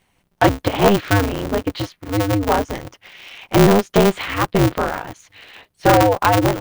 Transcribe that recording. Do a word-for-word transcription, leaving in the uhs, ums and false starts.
a day for me. Like, it just really wasn't. And those days happen for us. So I went